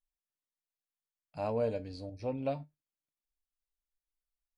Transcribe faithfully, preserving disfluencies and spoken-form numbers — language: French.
Ah ouais, la maison jaune là?